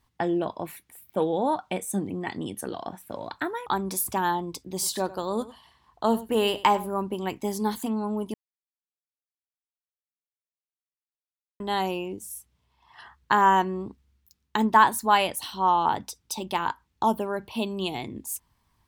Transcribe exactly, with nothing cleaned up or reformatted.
a lot of thought. It's something that needs a lot of thought. And I understand the struggle of being everyone being like, there's nothing wrong with your nose. Um, and that's why it's hard to get other opinions.